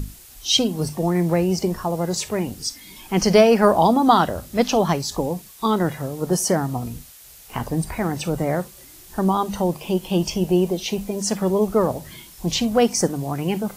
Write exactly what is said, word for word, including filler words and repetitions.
She was born and raised in Colorado Springs, and today her alma mater, Mitchell High School, honored her with a ceremony. Catherine's parents were there. Her mom told K K T V that she thinks of her little girl when she wakes in the morning and before